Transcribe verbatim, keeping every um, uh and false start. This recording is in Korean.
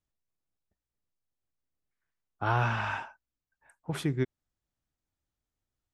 아, 혹시 그